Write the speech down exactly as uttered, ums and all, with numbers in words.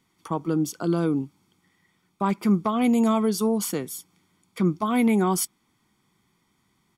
problems alone. By combining our resources, combining our